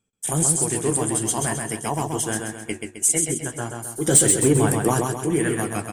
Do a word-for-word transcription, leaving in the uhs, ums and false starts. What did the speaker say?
Transpordi turvalisusamet tegi avalduse, et selgitada, kuidas oli võimalik laetud tulirelvaga